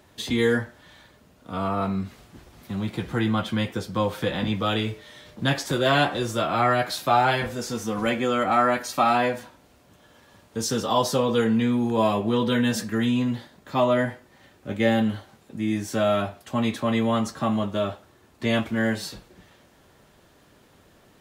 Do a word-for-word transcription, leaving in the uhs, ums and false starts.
Here, um, and we could pretty much make this bow fit anybody. Next to that is the R X five. This is the regular R X five. This is also their new uh, Wilderness Green color. Again, these uh, twenty twenty-ones come with the dampeners.